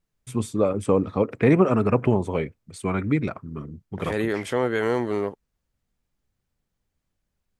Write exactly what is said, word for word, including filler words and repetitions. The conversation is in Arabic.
بص بص، لا مش هقول لك هقول- تقريبا انا جربته وانا صغير، بس وانا كبير لا ما ما غريبة، جربتوش. مش هما بيعملوا بالنوع.